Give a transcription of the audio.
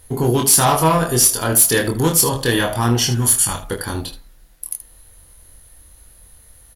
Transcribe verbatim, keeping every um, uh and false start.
Fukurozawa ist als der Geburtsort der japanischen Luftfahrt bekannt.